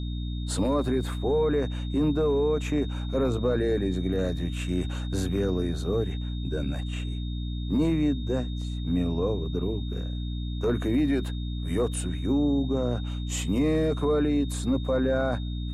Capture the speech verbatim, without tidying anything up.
Смотрит в поле, инда очи разболелись глядячи с белой зори до ночи. Не видать милого друга, только видит, вьется вьюга, снег валится на поля,